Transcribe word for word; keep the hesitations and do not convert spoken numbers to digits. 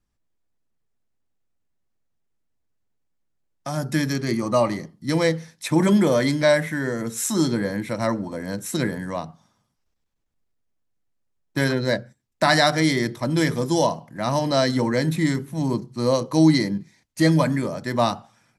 啊，对对对，有道理。因为求生者应该是四个人是还是五个人？四个人是吧？对对对，大家可以团队合作，然后呢，有人去负责勾引监管者，对吧？